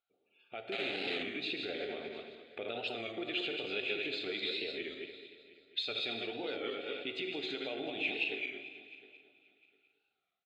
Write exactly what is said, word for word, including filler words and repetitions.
А ты для меня недосягаема, потому что находишься под защитой своих земель. Совсем другое — идти после полуночи.